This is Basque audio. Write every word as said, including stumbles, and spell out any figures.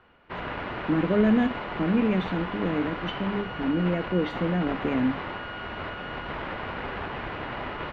Margolanak familia santua erakusten du familiako eszena batean.